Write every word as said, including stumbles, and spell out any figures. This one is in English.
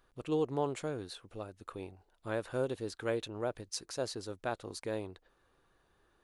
"But Lord Montrose," replied the queen, "I have heard of his great and rapid successes of battles gained."